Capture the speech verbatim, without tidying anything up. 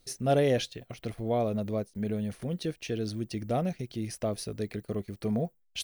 нарешті оштрафували на двадцять мільйонів фунтів через витік даних, який стався декілька років тому.